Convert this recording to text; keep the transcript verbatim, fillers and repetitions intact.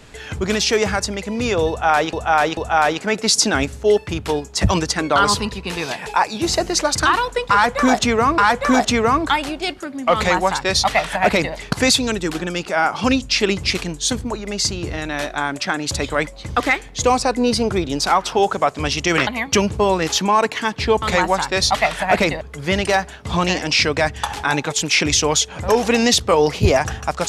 We're going to show you how to make a meal. Uh, you, uh, you, uh, you can make this tonight, four people, under ten dollars. I don't think you can do it. Uh, you said this last time. I don't think you I can do proved it. you wrong. I proved it. you wrong. Uh, you did prove me wrong Okay, last watch time. this. Okay, so how okay. do you do it? First thing we're going to do, we're going to make uh, honey chili chicken, something what you may see in a um, Chinese takeaway. Okay. Start adding these ingredients. I'll talk about them as you're doing it. Here. Junk ball, it's tomato ketchup. Okay, watch time. this. Okay, so how okay. do you do it? Vinegar, honey, okay. and sugar, and I've got some chili sauce. Oh. Over in this bowl here, I've got